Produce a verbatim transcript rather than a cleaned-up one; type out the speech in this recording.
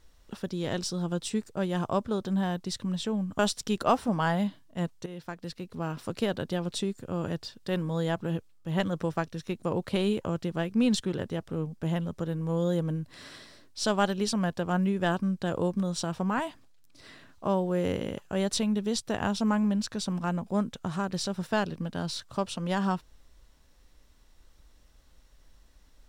fordi jeg altid har været tyk, og jeg har oplevet den her diskrimination. Først gik op for mig, at det faktisk ikke var forkert, at jeg var tyk, og at den måde, jeg blev behandlet på, faktisk ikke var okay, og det var ikke min skyld, at jeg blev behandlet på den måde. Jamen, så var det ligesom, at der var en ny verden, der åbnede sig for mig. Og, øh, og jeg tænkte, hvis der er så mange mennesker, som render rundt og har det så forfærdeligt med deres krop, som jeg har,